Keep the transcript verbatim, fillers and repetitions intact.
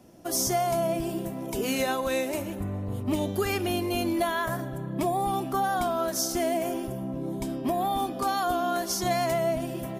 Yahweh mukwimina mungoshe mungoshe